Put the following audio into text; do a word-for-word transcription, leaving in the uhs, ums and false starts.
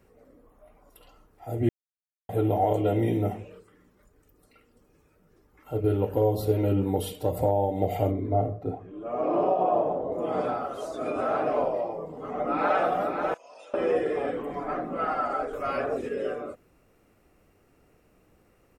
حبيب العالمين أبي القاسم المصطفى محمد